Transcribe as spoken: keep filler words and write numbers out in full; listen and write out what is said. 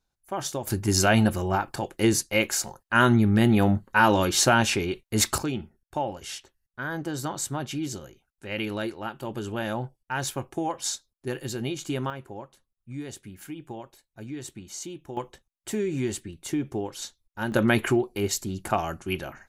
First off, the design of the laptop is excellent. Aluminium alloy sachet is clean, polished, and does not smudge easily. Very light laptop as well. As for ports, there is an H D M I port, U S B three port, a U S B C port, two U S B two ports, and a micro S D card reader.